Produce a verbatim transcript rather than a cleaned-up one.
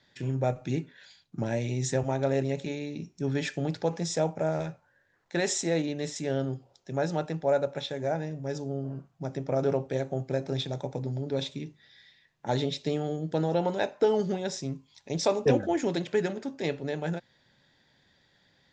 o Mbappé, mas é uma galerinha que eu vejo com muito potencial para crescer aí nesse ano. Tem mais uma temporada para chegar, né? Mais um, uma temporada europeia completa antes da Copa do Mundo. Eu acho que a gente tem um panorama, não é tão ruim assim. A gente só não tem um conjunto, a gente perdeu muito tempo, né? Mas não é